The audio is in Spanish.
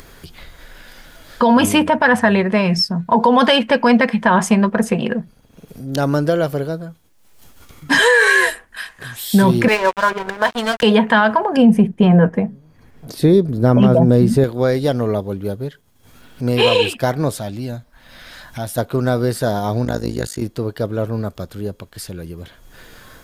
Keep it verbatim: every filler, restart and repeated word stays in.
¿Cómo hiciste para salir de eso? ¿O cómo te diste cuenta que estabas siendo perseguido? La mandé a la fregada. No Sí, creo, pero yo me imagino que ella estaba como que insistiéndote. sí, nada más Ella me sí. hice güey, ya no la volví a ver. Me iba a buscar, no salía. Hasta que una vez a, a una de ellas sí tuve que hablar a una patrulla para que se la llevara.